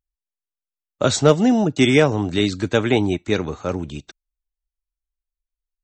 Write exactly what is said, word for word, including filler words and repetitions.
Основным материалом для изготовления первых орудий